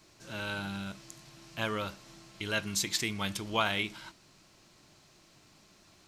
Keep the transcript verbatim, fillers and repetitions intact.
uh, error eleven sixteen went away.